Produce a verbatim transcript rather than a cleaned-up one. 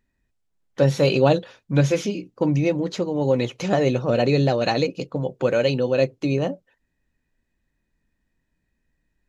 Entonces, igual, no sé si convive mucho como con el tema de los horarios laborales, que es como por hora y no por actividad.